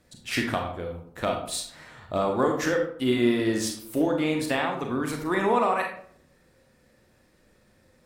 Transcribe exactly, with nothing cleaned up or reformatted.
Chicago Cubs. Uh, road trip is four games now. The Brewers are three and one on it.